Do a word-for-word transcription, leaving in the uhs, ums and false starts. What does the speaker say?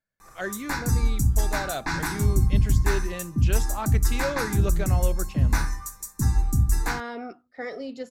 Are you, let me pull that up. Are you interested in just Ocotillo, or are you looking all over Chandler? Um, currently just